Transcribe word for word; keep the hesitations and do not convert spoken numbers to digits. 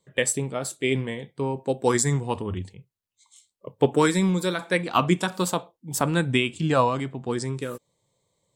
Testing का Spain में, तो पॉइजनिंग बहुत हो रही थी। पॉइजनिंग मुझे लगता है कि अभी तक तो सब सबने देख ही लिया होगा कि पॉइजनिंग क्या